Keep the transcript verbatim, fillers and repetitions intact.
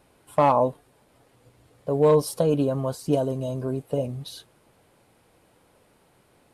Foul. The whole stadium was yelling angry things.